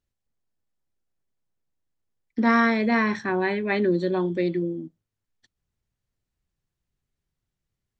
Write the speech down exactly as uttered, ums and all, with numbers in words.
ได้ได้ค่ะไว้ไว้หนูจะลองไปดู